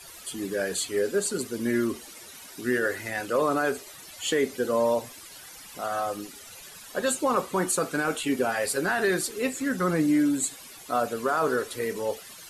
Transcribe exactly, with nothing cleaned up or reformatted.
to you guys here. This is the new rear handle, and I've shaped it all. Um, I just want to point something out to you guys, and that is if you're going to use uh, the router table,